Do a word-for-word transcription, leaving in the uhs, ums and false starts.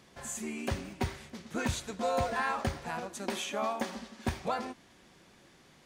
See, push the boat out, paddle to the shore. One